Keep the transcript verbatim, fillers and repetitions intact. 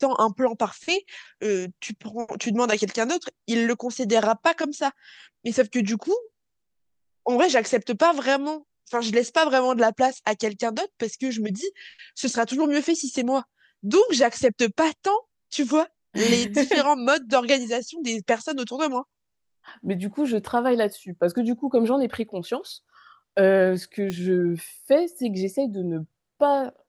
étant un plan parfait, euh, tu prends, tu demandes à quelqu'un d'autre, il le considérera pas comme ça. Mais sauf que du coup, en vrai, j'accepte pas vraiment, enfin, je laisse pas vraiment de la place à quelqu'un d'autre parce que je me dis, ce sera toujours mieux fait si c'est moi. Donc, j'accepte pas tant, tu vois, les différents modes d'organisation des personnes autour de moi. Mais du coup, je travaille là-dessus parce que du coup, comme j'en ai pris conscience, euh, ce que je fais, c'est que j'essaye de ne pas